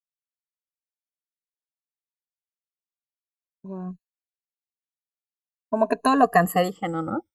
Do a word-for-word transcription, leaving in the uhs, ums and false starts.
Guau. Como que todo lo cancerígeno, ¿no?